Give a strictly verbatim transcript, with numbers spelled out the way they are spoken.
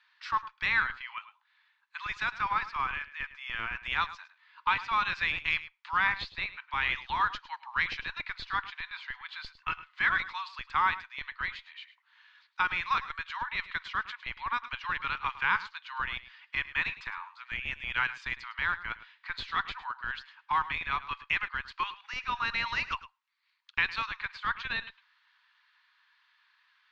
Trump bear, if you will. At least that's how I saw it at, at the uh, at the outset. I saw it as a, a brash statement by a large corporation in the construction industry, which is uh, very closely tied to the immigration issue. I mean, look, the majority of construction people, or not the majority, but a, a vast majority in many towns in the, in the United States of America, construction workers are made up of immigrants, both legal and illegal. And so the construction industry...